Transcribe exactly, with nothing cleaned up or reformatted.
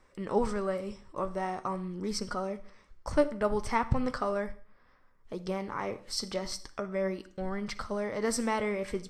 an overlay of that um, recent color, click double tap on the color. Again, I suggest a very orange color. It doesn't matter if it's